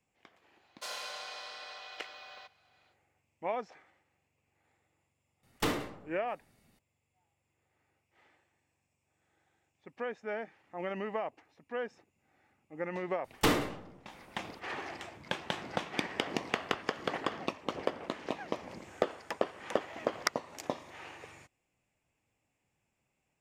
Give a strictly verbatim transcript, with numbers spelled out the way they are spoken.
باز yard. Suppress there, I'm going to move up. Suppress, I'm going to move up.